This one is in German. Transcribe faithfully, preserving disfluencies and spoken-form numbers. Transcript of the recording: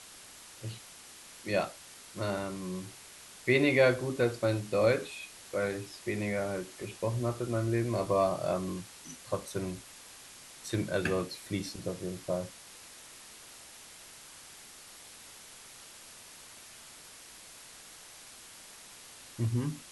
Ich ja, ähm, weniger gut als mein Deutsch, weil ich's weniger halt gesprochen habe in meinem Leben, aber, ähm, trotzdem ziem also, fließend auf jeden Fall. Mhm.